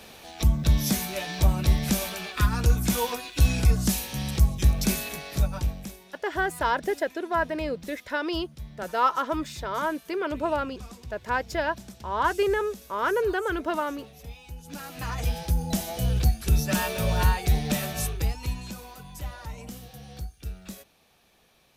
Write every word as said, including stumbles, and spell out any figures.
अतः सार्धचतुर्वादने उत्तिष्ठामि, तदा अहं शान्तिम् अनुभवामि, तथा च आदिनम् आनन्दम् अनुभवामि।